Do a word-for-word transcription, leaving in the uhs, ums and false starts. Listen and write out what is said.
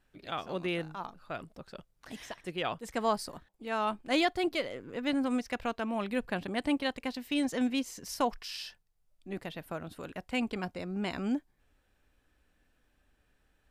Liksom. Ja, och det är ja. skönt också. Exakt, tycker jag. Det ska vara så. Ja, nej, jag tänker, jag vet inte om vi ska prata målgrupp kanske, men jag tänker att det kanske finns en viss sorts, nu kanske jag är fördomsfull, jag tänker mig att det är män